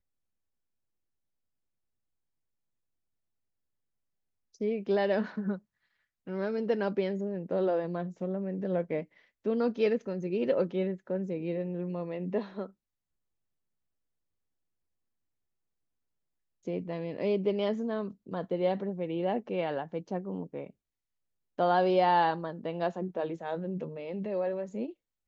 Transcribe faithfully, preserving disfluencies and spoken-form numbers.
Sí, claro. Normalmente no piensas en todo lo demás, solamente en lo que tú no quieres conseguir o quieres conseguir en el momento. Sí, también. Oye, ¿tenías una materia preferida que a la fecha como que todavía mantengas actualizado en tu mente o algo así?